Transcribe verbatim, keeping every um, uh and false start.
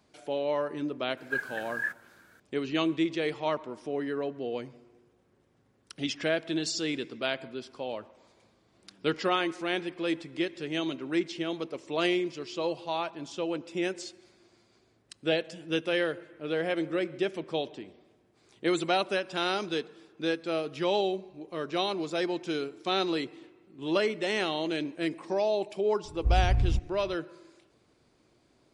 far in the back of the car. It was young D J Harper, a four-year-old boy. He's trapped in his seat at the back of this car. They're trying frantically to get to him and to reach him, but the flames are so hot and so intense that that they are they're having great difficulty. It was about that time that that uh, Joel or John was able to finally lay down and, and crawl towards the back. His brother